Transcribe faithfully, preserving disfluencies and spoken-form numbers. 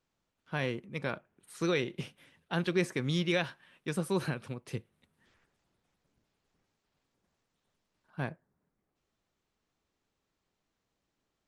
はい。なんか、すごい安直ですけど、見入りが良さそうだなと思って。はい。